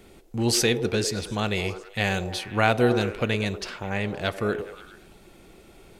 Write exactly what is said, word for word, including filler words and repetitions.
will save the business money. And rather than putting in time, effort,